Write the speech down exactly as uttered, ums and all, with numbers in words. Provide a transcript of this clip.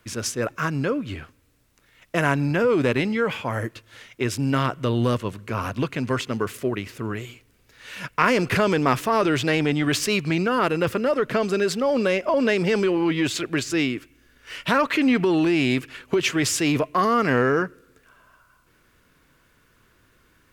Jesus said, I know you. And I know that in your heart is not the love of God. Look in verse number forty-three. I am come in my Father's name, and you receive me not. And if another comes in his own name, own name, him will you receive. How can you believe which receive honor